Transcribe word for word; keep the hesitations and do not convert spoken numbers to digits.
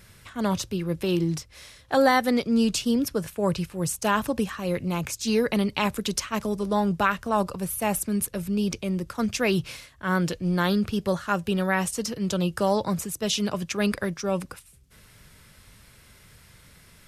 cannot be revealed. Eleven new teams with forty-four staff will be hired next year in an effort to tackle the long backlog of assessments of need in the country. And nine people have been arrested in Donegal on suspicion of drink or drug